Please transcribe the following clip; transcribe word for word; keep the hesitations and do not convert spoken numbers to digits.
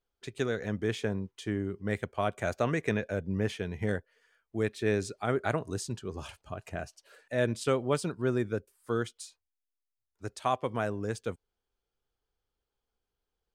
particular ambition to make a podcast. I'll make an admission here, which is I, I don't listen to a lot of podcasts. And so it wasn't really the first, the top of my list of